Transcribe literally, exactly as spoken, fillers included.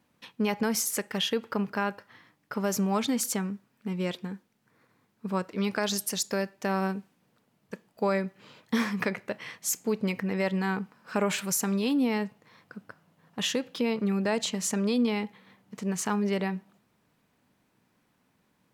не относится к ошибкам как к возможностям, наверное. Вот. И мне кажется, что это такой как-то спутник, наверное, хорошего сомнения, как ошибки, неудачи, сомнения. Это на самом деле